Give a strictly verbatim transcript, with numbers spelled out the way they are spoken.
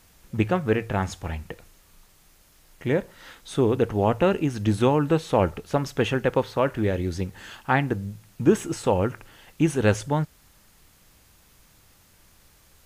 become very transparent. Clear? So that water is dissolved the salt, some special type of salt we are using, and this salt is responsible